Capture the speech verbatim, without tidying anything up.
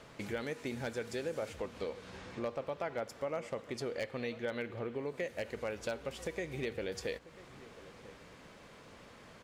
এই গ্রামে তিন হাজার জেলে বাস করত। লতাপাতা গাছপালা সবকিছু এখন এই গ্রামের ঘরগুলোকে একেবারে চারপাশ থেকে ঘিরে ফেলেছে।